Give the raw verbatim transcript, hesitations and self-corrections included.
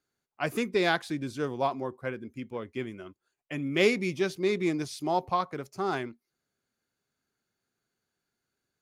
I think they actually deserve a lot more credit than people are giving them. And maybe, just maybe in this small pocket of time,